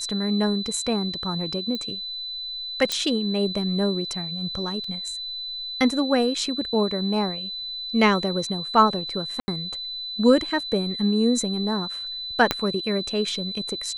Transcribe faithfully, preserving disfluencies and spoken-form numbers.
customer known to stand upon her dignity. But she made them no return in politeness, and the way she would order Mary, now there was no father to offend, would have been amusing enough, but for the irritation its extreme